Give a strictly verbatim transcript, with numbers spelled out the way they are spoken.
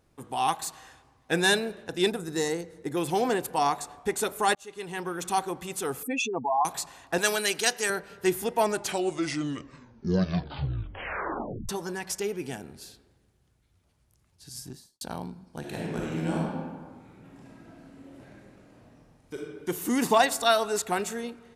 box. And then, at the end of the day, it goes home in its box, picks up fried chicken, hamburgers, taco, pizza, or fish in a box, and then when they get there, they flip on the television until the next day begins. Does this sound like anybody you know? The, the food lifestyle of this country